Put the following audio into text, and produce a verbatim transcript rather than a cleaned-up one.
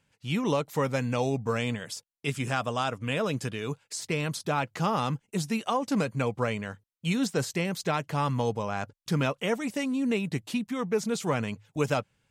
You look for the no-brainers. If you have a lot of mailing to do, Stamps dot com is the ultimate no-brainer. Use the Stamps dot com mobile app to mail everything you need to keep your business running with a